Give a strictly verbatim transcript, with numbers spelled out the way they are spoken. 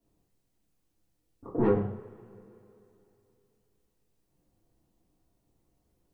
a cuore.